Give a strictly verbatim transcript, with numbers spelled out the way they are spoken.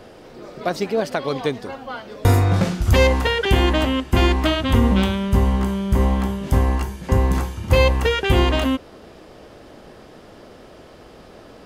Parece que va a estar contento.